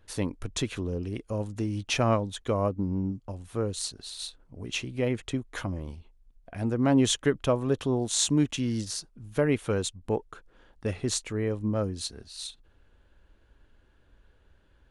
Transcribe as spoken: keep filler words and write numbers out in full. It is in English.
think particularly of the Child's Garden of Verses, which he gave to Cummie, and the manuscript of little Smooty's very first book, The History of Moses.